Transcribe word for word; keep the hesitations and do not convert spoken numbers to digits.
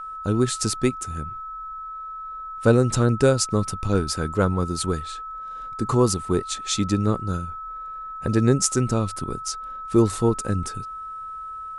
I wished to speak to him. Valentine durst not oppose her grandmother's wish, the cause of which she did not know, and an instant afterwards Villefort entered.